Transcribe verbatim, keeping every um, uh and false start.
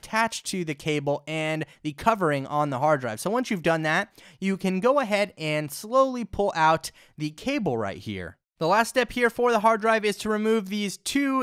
attached to the cable and the covering on the hard drive. So once you've done that, you can go ahead and slowly pull out the cable right here. The last step here for the hard drive is to remove these two